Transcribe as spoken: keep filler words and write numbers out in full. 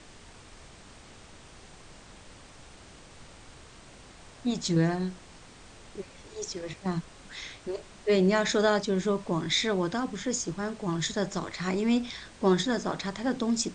一绝，对，一绝是吧？你对你要说到就是说广式，我倒不是喜欢广式的早茶，因为广式的早茶它的东西